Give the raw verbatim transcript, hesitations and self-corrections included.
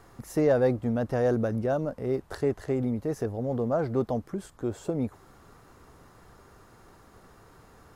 L'accès avec du matériel bas de gamme est très très limité, c'est vraiment dommage, d'autant plus que ce micro